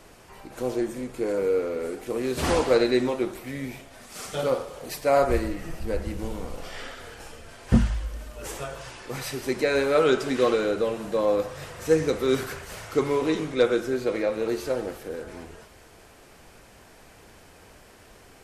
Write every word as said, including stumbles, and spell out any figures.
Et quand j'ai vu que, curieusement, ben, l'élément le plus stable, il, il m'a dit, bon... Euh, ouais, c'était carrément le truc dans le... Dans, dans, c'est un peu comme au ring, là, parce que je regardais Richard, il m'a fait...